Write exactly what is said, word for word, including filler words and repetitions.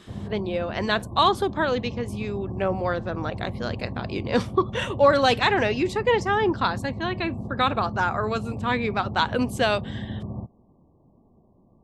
than you, and that's also partly because you know more than like I feel like I thought you knew. Or like, I don't know, you took an Italian class. I feel like I forgot about that or wasn't talking about that. And so